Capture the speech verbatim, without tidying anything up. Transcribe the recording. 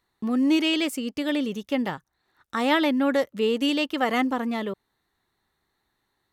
മുൻനിരയിലെ സീറ്റുകളിൽ ഇരിക്കണ്ടാ. അയാൾ എന്നോട് വേദിയിലേക്ക് വരാൻ പറഞ്ഞാലോ.